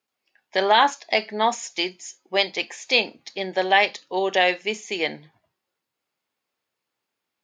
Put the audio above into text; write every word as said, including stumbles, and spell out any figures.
The last agnostids went extinct in the late Ordovician.